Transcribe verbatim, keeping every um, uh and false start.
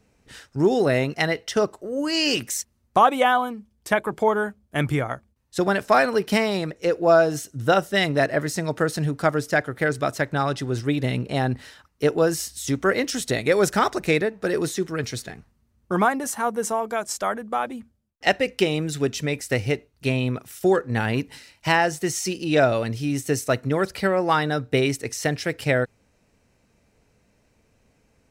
ruling, and it took weeks. Bobby Allen, tech reporter, N P R. So when it finally came, it was the thing that every single person who covers tech or cares about technology was reading, and it was super interesting. It was complicated, but it was super interesting. Remind us how this all got started, Bobby? Epic Games, which makes the hit game Fortnite, has this C E O, and he's this like North Carolina-based eccentric character.